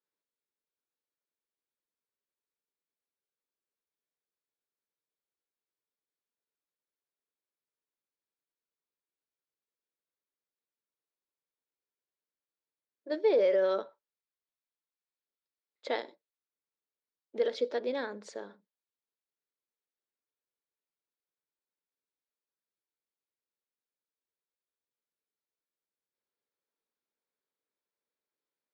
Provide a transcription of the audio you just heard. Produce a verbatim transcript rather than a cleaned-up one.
Davvero? ceh della cittadinanza?